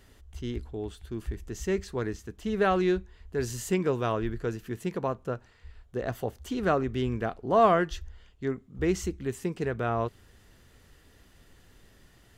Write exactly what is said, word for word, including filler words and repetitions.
t equals two hundred fifty-six. What is the t value? There's a single value, because if you think about the, the f of t value being that large, you're basically thinking about